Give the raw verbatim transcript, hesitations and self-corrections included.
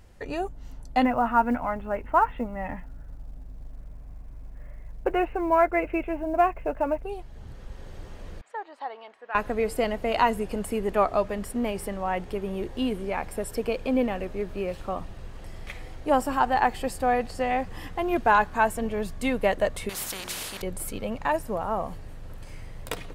you, and it will have an orange light flashing there. But there's some more great features in the back, so come with me. So just heading into the back of your Santa Fe, as you can see, the door opens nice and wide, giving you easy access to get in and out of your vehicle. You also have that extra storage there, and your back passengers do get that two-stage heated seating as well.